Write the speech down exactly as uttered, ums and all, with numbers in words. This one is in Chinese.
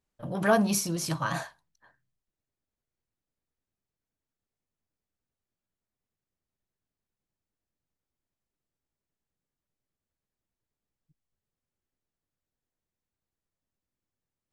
我不知道你喜不喜欢。